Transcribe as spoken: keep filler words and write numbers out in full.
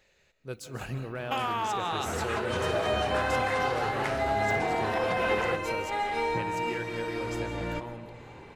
that's running around, and he's got this servant and his ear hair, he likes to have it combed.